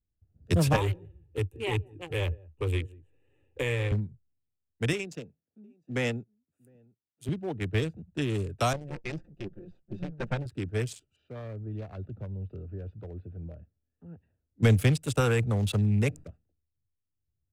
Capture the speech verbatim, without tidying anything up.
Et tal. Et, ja, et, ja. ja, præcis. Øh, men det er en ting. Men så vi bruger G P S'en. Det er dig, jeg elsker G P S. Hvis ikke der fandtes G P S, så vil jeg aldrig komme nogen steder, for jeg er så dårlig til at finde vej. Nej. Men findes der stadigvæk nogen, som nægter